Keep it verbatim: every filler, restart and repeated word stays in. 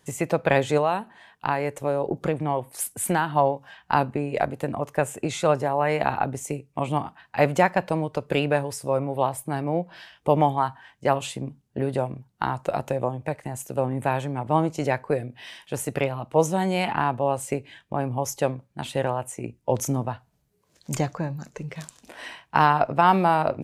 Ty si to prežila a je tvojou úprimnou snahou, aby, aby ten odkaz išiel ďalej a aby si možno aj vďaka tomuto príbehu svojmu vlastnému pomohla ďalším ľuďom. A to, a to je veľmi pekné, ja si to veľmi vážim a veľmi ti ďakujem, že si prijala pozvanie a bola si môjim hosťom našej relácii odznova. Ďakujem, Martinka. A vám,